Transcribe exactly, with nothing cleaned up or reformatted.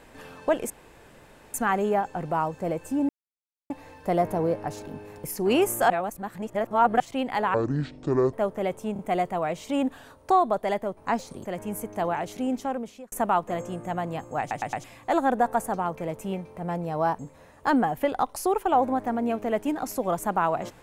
والإسماعيلية أربعة وثلاثين ثلاثة وعشرين، السويس مخني ثلاثة وعشرين، العريش ثلاثة وثلاثين ثلاثة وعشرين، طابة ثلاثة وعشرين ثلاثين ستة وعشرين، شرم الشيخ سبعة وثلاثين ثمانية وعشرين، الغردقة سبعة وثلاثين ثمانية وعشرين. أما في الأقصر فالعظمى ثمانية وثلاثين، الصغرى سبعة وعشرين.